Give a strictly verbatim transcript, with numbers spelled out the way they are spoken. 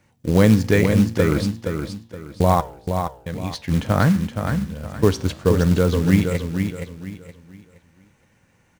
Wednesday, Wednesday and Thursday, Thursday, lock, lock, and Eastern time. Time. Of course, this program does re, re, re, re, re